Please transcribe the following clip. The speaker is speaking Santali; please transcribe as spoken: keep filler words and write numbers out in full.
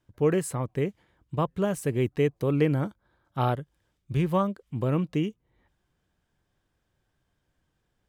ᱯᱚᱲᱮ ᱥᱟᱣᱛᱮ ᱵᱟᱯᱞᱟ ᱥᱟᱹᱜᱟᱹᱭᱛᱮ ᱛᱚᱞ ᱞᱮᱱᱟ ᱟᱨ ᱵᱷᱤᱵᱷᱟᱝ ᱵᱟᱨᱟᱢᱛᱤ